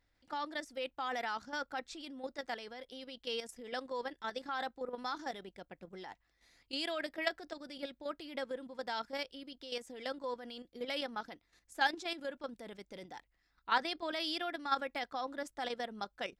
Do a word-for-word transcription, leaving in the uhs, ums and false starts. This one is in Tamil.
காங்கிரஸ் வேட்பாளராக அக்கட்சியின் மூத்த தலைவர் E V K S Elangovan அதிகாரப்பூர்வமாக அறிவிக்கப்பட்டுள்ளார். ஈரோடு கிழக்கு தொகுதியில் போட்டியிட விரும்புவதாக இ வி கே எஸ் இளங்கோவனின் இளைய மகன் சஞ்சய் விருப்பம் தெரிவித்திருந்தார். அதேபோல ஈரோடு மாவட்ட காங்கிரஸ் தலைவர் மக்கள்